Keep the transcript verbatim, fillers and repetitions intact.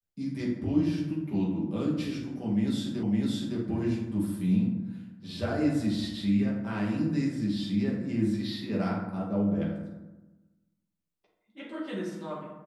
e depois do todo, antes do começo e começo e depois do fim, já existia, ainda existia e existirá Adalberto. E por que desse nome?